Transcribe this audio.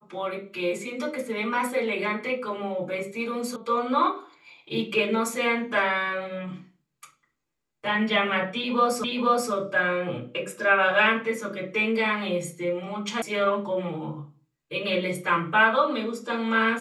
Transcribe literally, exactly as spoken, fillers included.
porque siento que se ve más elegante como vestir un solo tono y que no sean tan, tan llamativos vivos o tan extravagantes o que tengan este, mucha acción como en el estampado. Me gustan más